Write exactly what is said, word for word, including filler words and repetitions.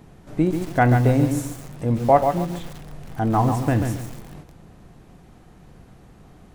P contains important announcements